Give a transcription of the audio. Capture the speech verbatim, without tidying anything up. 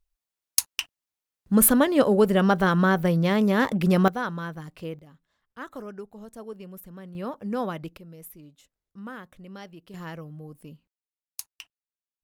Mũcemanio ũgũthira mathaa ma thaa inyanya nginya mathaa ma thaa kenda. Akorwo ndũkũhota gũthiĩ mũcemanio, no wandĩke message. Mark nĩ mathiĩ kĩharo ũmũthĩ.